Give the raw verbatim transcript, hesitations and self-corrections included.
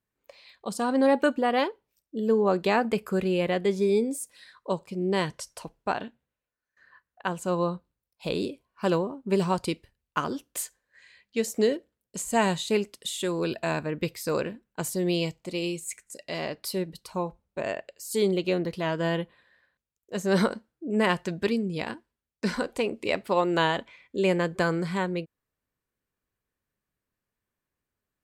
Och så har vi några bubblare, låga dekorerade jeans och nättoppar. Alltså, hej, hallå, vill ha typ allt just nu. Särskilt kjol över byxor, asymmetriskt, eh, tubtopp, eh, synliga underkläder. Alltså, nätbrynja. Då tänkte jag på när Lena Dunham